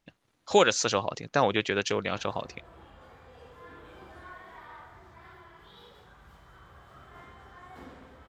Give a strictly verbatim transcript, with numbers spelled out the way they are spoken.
或者四首好听，但我就觉得只有两首好听。